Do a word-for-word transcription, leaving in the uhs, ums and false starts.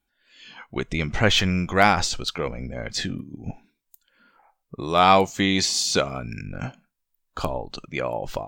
with the impression grass was growing there too. "Laufey's son," called the All-Father.